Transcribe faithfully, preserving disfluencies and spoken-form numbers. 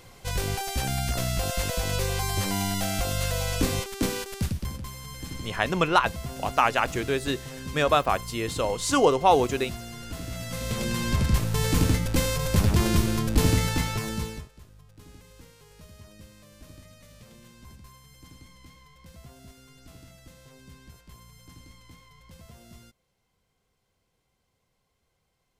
你还那么烂，哇！大家绝对是没有办法接受。是我的话，我觉得